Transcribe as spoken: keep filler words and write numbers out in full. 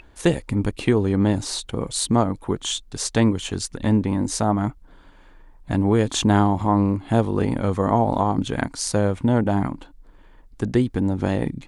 thick and peculiar mist or smoke which distinguishes the Indian summer, and which now hung heavily over all objects, served, no doubt, to deepen the vague